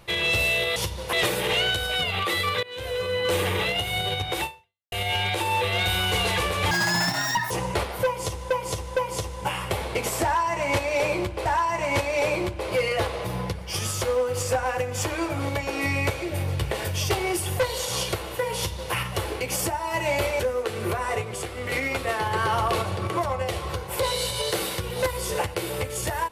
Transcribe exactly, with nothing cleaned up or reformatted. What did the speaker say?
Exciting, exciting, yeah. She's so exciting to me. She's fresh, fresh, exciting, so inviting to me now. Come on in. Fresh, fresh, exciting.